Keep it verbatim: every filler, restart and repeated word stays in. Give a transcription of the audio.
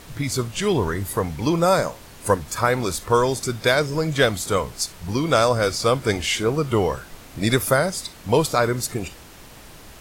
piece of jewelry from Blue Nile. From timeless pearls to dazzling gemstones, Blue Nile has something she'll adore. Need it fast? Most items can